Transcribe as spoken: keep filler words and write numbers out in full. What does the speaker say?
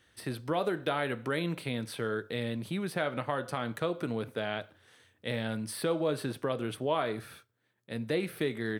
His brother died of brain cancer, and he was having a hard time coping with that. And so was his brother's wife. And they figured